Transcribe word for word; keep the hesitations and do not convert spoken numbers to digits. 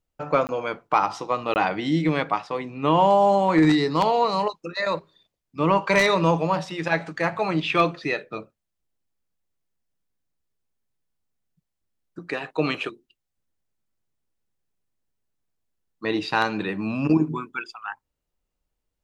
Cuando me pasó, cuando la vi, que me pasó, y no, yo dije, no, no lo creo, no lo creo, no, ¿cómo así? O sea, tú quedas como en shock, ¿cierto? Tú quedas como en shock. Melisandre, muy buen personaje.